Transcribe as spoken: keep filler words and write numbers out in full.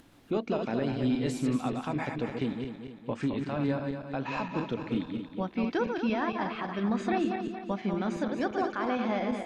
يطلق عليه اسم القمح التركي، وفي إيطاليا الحب التركي، وفي تركيا الحب المصري، وفي مصر يطلق عليها اسم